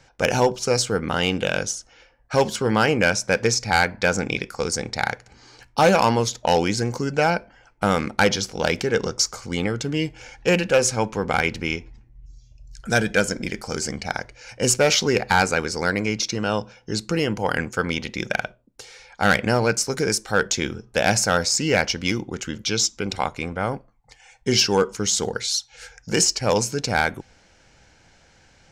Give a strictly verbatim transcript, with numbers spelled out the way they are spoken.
but helps us remind us, helps remind us that this tag doesn't need a closing tag. I almost always include that. Um, I just like it. It looks cleaner to me, and it does help remind me that it doesn't need a closing tag. Especially as I was learning H T M L, it was pretty important for me to do that. All right, now let's look at this part two. The S R C attribute, which we've just been talking about, is short for source. This tells the tag